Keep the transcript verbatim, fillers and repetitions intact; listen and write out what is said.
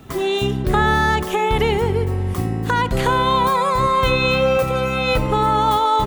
開ける赤いリボ